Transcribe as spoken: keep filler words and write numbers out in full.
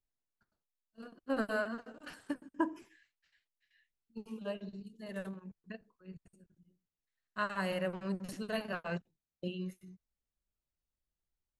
Aham. Imagina, era muita coisa. Ah, era muito legal. Isso.